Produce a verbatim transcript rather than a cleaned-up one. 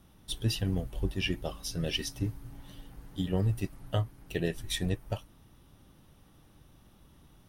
Spécialement protégé par Sa Majesté, il en était un qu'elle affectionnait particulièrement.